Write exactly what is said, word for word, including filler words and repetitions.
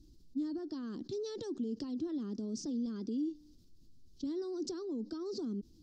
ညာဘက်ကထင်းညားတုတ်ကလေးကင်ထွက်လာတော့စိန်လာသည်ရန်လုံးအကြောင်းကိုကောင်းစွာ